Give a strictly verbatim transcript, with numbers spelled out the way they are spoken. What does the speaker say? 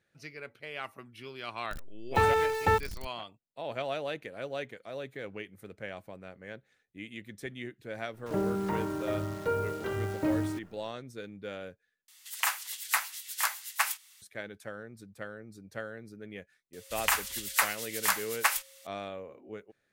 to get a payoff from Julia Hart. Why did it take this long? Oh, hell, I like it. I like it. I like uh, waiting for the payoff on that, man. You you continue to have her work with, uh, work with the Varsity Blondes and uh, just kind of turns and turns and turns. And then you, you thought that she was finally going to do it. Uh, with,